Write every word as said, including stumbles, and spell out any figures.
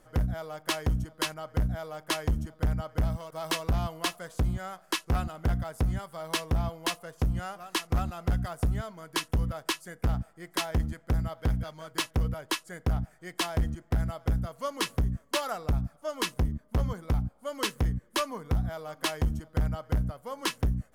ela caiu de perna aberta, ela caiu de perna aberta. Vai rolar uma festinha lá na minha casinha, vai rolar uma festinha lá na minha casinha. Mandei todas sentar e cair de perna aberta, mandei todas sentar e cair de perna aberta. Vamos ver, bora lá, vamos ver, vamos lá, vamos ver, vamos lá. Ela caiu de perna aberta, vamos ver.